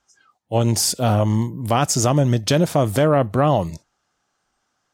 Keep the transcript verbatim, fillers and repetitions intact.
und ähm, war zusammen mit Jennifer Vera Brown